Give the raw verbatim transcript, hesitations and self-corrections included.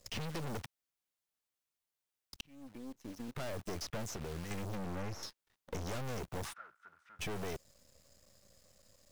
Kingdom of the King beats his empire at the expense of the remaining human race. A young ape will fight for the future of apes.